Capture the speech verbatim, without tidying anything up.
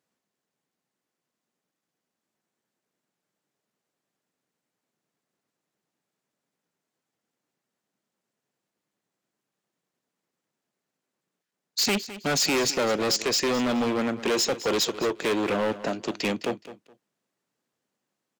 Sí, así es, la verdad es que ha sido una muy buena empresa, por eso creo que he durado tanto tiempo.